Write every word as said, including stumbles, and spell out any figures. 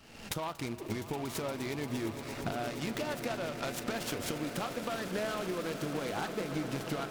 talking before we started the interview. Uh, you guys got a, a special, so we talk about it now, you want it to wait. I think you just dropped